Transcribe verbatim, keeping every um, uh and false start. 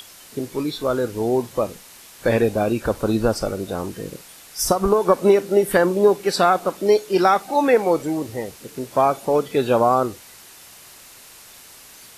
इन police वाले road पर पहरेदारी का फरीजा सर अंजाम दे रहे हैं। सब लोग अपनी अपनी फैमिलियों के साथ अपने इलाकों में मौजूद हैं, लेकिन पाक फौज के जवान